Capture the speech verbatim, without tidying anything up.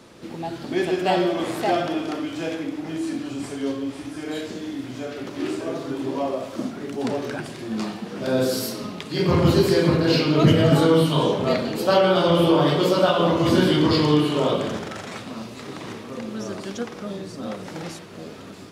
Ми детально розглянули на бюджетній комісії дуже серйозно всі ці речі, і бюджетна комісія рекомендувала погодитися. Є пропозиція про те, що ми прийняли за основу. Ставлю на голосування. Хто за дану пропозицію, прошу голосувати. Ми за бюджет проголосували.